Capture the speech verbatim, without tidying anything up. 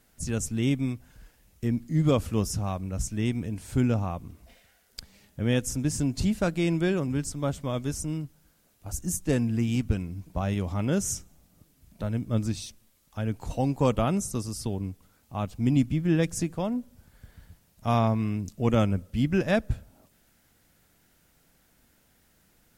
dass sie das Leben im Überfluss haben, das Leben in Fülle haben. Wenn man jetzt ein bisschen tiefer gehen will und will zum Beispiel mal wissen, was ist denn Leben bei Johannes, dann nimmt man sich eine Konkordanz, das ist so eine Art Mini-Bibellexikon, ähm, oder eine Bibel-App.